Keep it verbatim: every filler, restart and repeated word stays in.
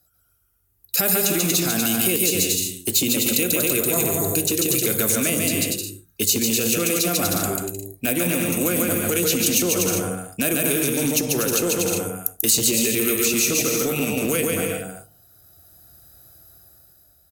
Tari kiri mu kihandiiko eki ekiine kuteekwateekwaho nk'ekiri kuhiga gavumenti ekibinja kyona eky'abantu nabyo omuntu weena kukora ekintu kyona nari kuheerezebwa omu kikorwa kyona ekigendereirwe kushiisha obulamu bw'omuntu weena